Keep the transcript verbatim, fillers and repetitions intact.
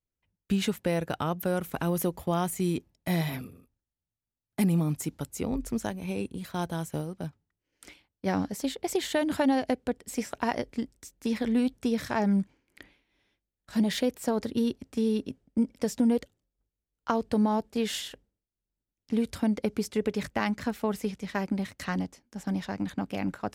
Bischofberger abwerfen, auch so quasi ähm, eine Emanzipation, um zu sagen, hey, ich kann das selber. Ja, es ist, es ist schön, können jemand, sich, äh, die Leute dich ähm, können schätzen oder ich, die, dass du nicht automatisch die Leute können etwas darüber dich denken, vor sich dich eigentlich kennen. Das habe ich eigentlich noch gerne gehabt.